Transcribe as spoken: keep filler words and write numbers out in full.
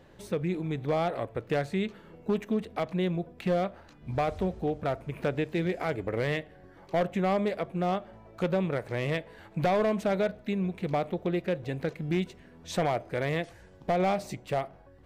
सभी उम्मीदवार और प्रत्याशी कुछ कुछ अपने मुख्य बातों को प्राथमिकता देते हुए आगे बढ़ रहे हैं और चुनाव में अपना कदम रख रहे हैं। दाऊ राम सागर तीन मुख्य बातों को लेकर जनता के बीच संवाद कर रहे हैं। पहला, शिक्षा।